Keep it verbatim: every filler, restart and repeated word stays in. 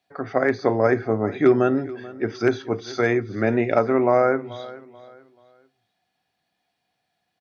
sacrifice the life of a human if this would save many other lives?